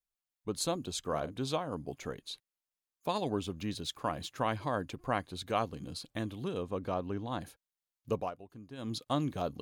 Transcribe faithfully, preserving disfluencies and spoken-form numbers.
but some describe desirable traits. Followers of Jesus Christ try hard to practice godliness and live a godly life. The Bible condemns ungodly